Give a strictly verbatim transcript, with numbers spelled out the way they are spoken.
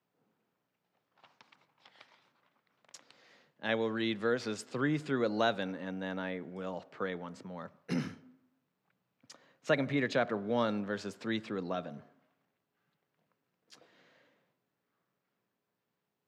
I will read verses three through eleven, and then I will pray once more. Second Peter chapter one, verses three through eleven.